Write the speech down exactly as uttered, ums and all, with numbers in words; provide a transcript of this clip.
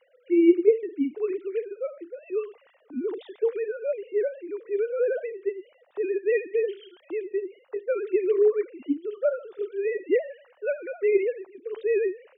Eh, ese tipo de historias de episodios no se tomen a la ligera, sino que verdaderamente se les debe ser suficiente estableciendo los requisitos para su sobrevivencia, las materias de que proceden